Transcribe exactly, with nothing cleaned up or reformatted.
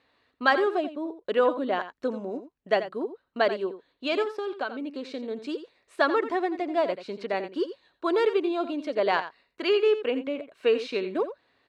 మరోవైపు రోగుల తుమ్ము, దగ్గు మరియు ఏరోసోల్ కమ్యూనికేషన్ నుంచి సమర్థవంతంగా రక్షించడానికి పునర్వినియోగించగల త్రీ డి ప్రింటెడ్ ఫేస్ షీల్డ్ను